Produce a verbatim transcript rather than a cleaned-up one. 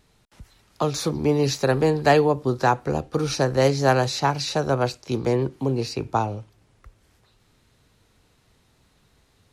El subministrament d'aigua potable procedeix de la xarxa d'abastiment municipal.